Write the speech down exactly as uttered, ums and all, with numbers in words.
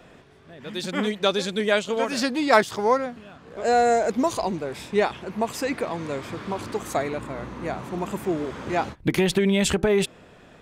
Nee, dat is het nu, dat is het nu juist geworden. Dat is het nu juist geworden. Ja. Uh, het mag anders, ja. Het mag zeker anders. Het mag toch veiliger, ja, voor mijn gevoel. Ja. De ChristenUnie S G P is